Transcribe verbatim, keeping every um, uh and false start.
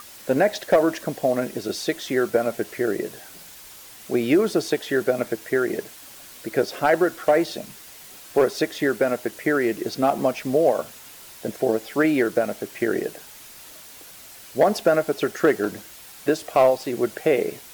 The next coverage component is a six-year benefit period. We use a six-year benefit period because hybrid pricing for a six-year benefit period is not much more than for a three-year benefit period. Once benefits are triggered, this policy would pay